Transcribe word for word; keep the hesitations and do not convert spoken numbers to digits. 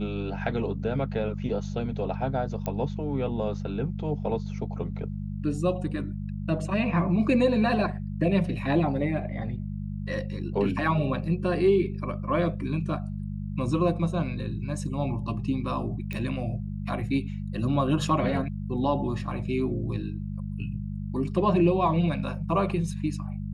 الحاجة اللي قدامك، في assignment ولا حاجة عايز اخلصه، يلا سلمته خلاص شكرا كده. بالظبط كده. طب صحيح، ممكن ننقل نقلة تانية في الحياة العملية يعني، آه، ال- قول الحياة لي. عموما. انت ايه ر- رأيك اللي انت نظرتك مثلا للناس اللي هم مرتبطين بقى وبيتكلموا مش عارف ايه، اللي هم غير شرعي يعني، تمام. طلاب ومش عارف ايه وال... وال- والارتباط اللي هو عموما ده، انت رأيك ايه فيه صحيح؟